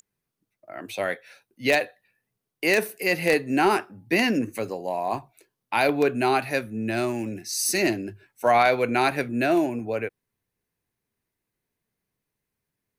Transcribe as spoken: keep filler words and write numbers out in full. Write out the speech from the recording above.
I'm sorry. Yet, if it had not been for the law, I would not have known sin, for I would not have known what it